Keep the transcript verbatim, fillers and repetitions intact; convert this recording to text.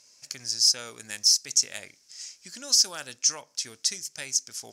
seconds or so and then spit it out. You can also add a drop to your toothpaste before